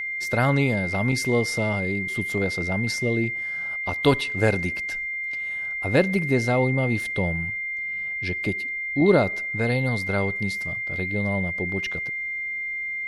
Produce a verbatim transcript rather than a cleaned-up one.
strany a zamyslel sa, hej, sudcovia sa zamysleli a toť verdikt. A verdikt je zaujímavý v tom, že keď Úrad verejného zdravotníctva, tá regionálna pobočka,